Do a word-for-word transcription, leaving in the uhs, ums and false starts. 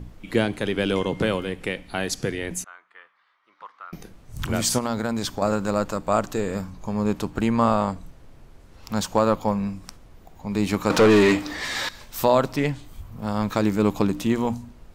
anche a livello europeo, lei che ha esperienza anche importante. Grazie. Ho visto una grande squadra dall'altra parte, come ho detto prima, una squadra con, con dei giocatori forti anche a livello collettivo.